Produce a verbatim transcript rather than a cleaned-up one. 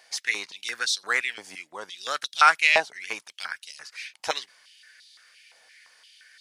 page and give us a rating review, whether you love the podcast or you hate the podcast. Tell us